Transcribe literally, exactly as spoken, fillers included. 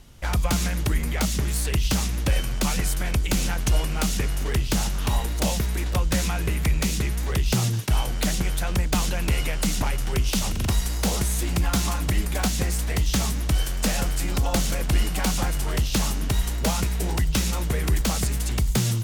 Government bring a precision. Them policemen in a ton of depression. Half of people them are living in depression. Now can you tell me about the negative vibration? Us in a man bigger destination. Tell till of a bigger vibration. One original very positive.